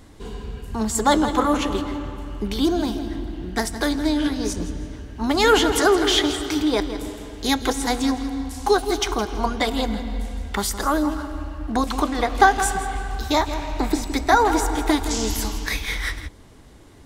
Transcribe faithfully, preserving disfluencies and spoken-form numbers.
Мы с вами прожили длинные, достойные жизни. Мне уже целых шесть лет. Я посадил косточку от мандарина, построил будку для таксы. Я воспитал воспитательницу.